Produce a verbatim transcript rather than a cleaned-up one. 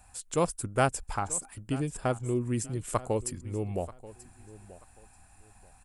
Just to that pass, I didn't have no reasoning faculties no more.